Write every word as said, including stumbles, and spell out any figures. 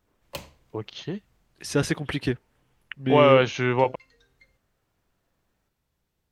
Ok. Ouais, C'est assez compliqué. Mais ouais, je vois